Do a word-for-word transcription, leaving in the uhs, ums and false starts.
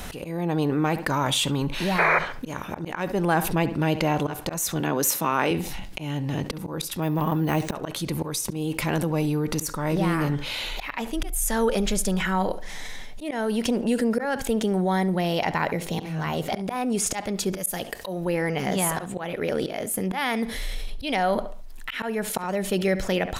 Aaron, I mean, my gosh, I mean, yeah, yeah. I mean, I've been left, my, my dad left us when I was five and uh, divorced my mom. And I felt like he divorced me, kind of the way you were describing. Yeah. And I think it's so interesting how, you know, you can, you can grow up thinking one way about your family life, and then you step into this like awareness yeah. of what it really is. And then, you know, how your father figure played a